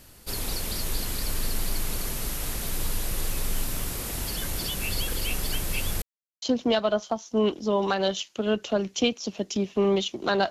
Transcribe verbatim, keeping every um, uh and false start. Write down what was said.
Es hilft mir aber, das Fasten so meine Spiritualität zu vertiefen, mich mit meiner